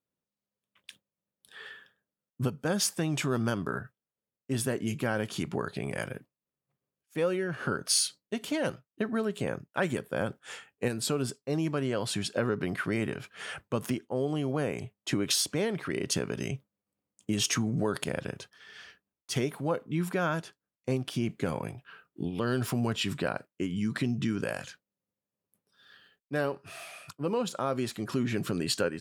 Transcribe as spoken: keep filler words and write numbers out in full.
The best thing to remember is that you got to keep working at it. Failure hurts. It can. It really can. I get that. And so does anybody else who's ever been creative. But the only way to expand creativity is to work at it. Take what you've got and keep going. Learn from what you've got. You can do that. Now, the most obvious conclusion from these studies